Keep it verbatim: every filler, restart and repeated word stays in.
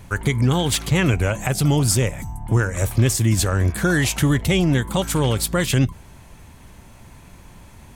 acknowledged Canada as a mosaic, where ethnicities are encouraged to retain their cultural expression